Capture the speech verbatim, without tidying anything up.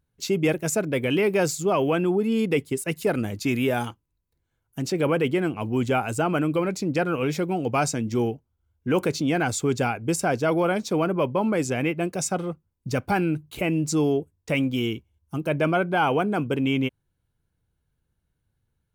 cibiyar ƙasar daga Legas zuwa wani wuri da ke tsakiyar Najeriya. An ci gaba da ginin Abuja a zamanin gwamnatin Janar Olusegun Obasanjo, lokacin yana soja bisa jagorancin wani babban mai zane ɗan ƙasar Japan Kenzo Tange. An ƙaddamar da wannan birni ne